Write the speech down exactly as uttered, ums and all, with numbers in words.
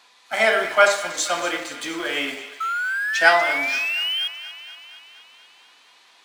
I had a request from somebody to do a challenge